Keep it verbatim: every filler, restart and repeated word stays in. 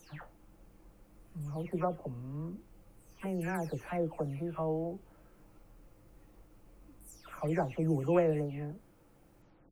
เขาคิดว่าผมไม่น่าจะใช่คนที่เขาเขาอยากจะอยู่ด้วยอะไรเงี้ย